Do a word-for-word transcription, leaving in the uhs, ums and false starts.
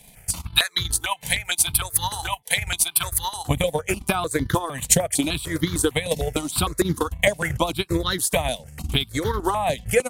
That means no payments until fall. No payments until fall. With over eight thousand cars, trucks, and S U Vs available, there's something for every budget and lifestyle. Pick your ride. Get a